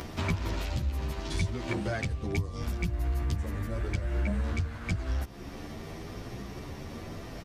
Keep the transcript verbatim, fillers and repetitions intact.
Just looking back at the world from another level.